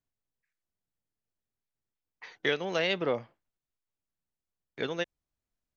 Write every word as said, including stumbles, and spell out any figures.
Eu não lembro. Eu não lembro.